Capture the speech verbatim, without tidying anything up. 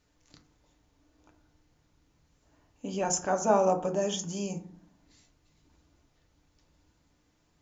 я сказала подожди